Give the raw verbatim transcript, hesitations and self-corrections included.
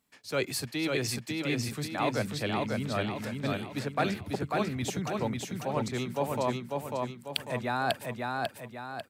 Så, så det er så det er fuldstændig afgørende tal i mine øjne. Men hvis jeg bare lige hvis jeg bare lige mit synspunkt i forhold til hvorfor hvorfor at jeg at jeg at jeg